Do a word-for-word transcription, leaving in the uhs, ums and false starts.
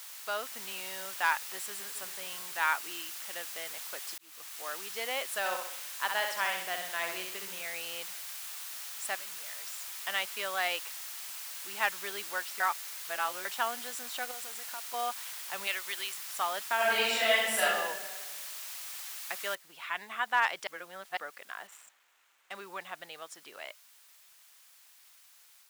both knew that this isn't something that we could have been equipped to do before we did it. So at that time, Ben and I, we had been married seven years. And I feel like we had really worked through but all of our challenges and struggles as a couple. And we had a really solid foundation. So I feel like if we hadn't had that, it would have broken us. And we wouldn't have been able to do it.